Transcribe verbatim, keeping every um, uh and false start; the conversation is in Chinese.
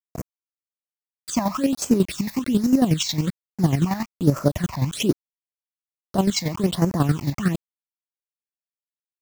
小黑去皮肤病医院时，奶妈也和他同去。当时共产党已大